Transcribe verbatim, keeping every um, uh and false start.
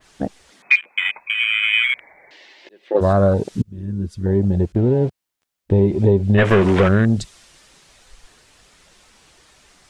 For a lot of men, it's very manipulative. They they've never learned